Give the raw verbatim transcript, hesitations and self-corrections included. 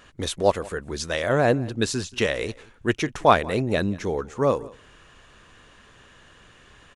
Miss Waterford was there, and Missus J, Richard Twining, and George Rowe.